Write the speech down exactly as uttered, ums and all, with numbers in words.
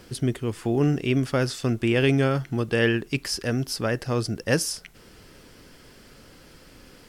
Das Mikrofon ebenfalls von Behringer, Modell X M zweitausend S.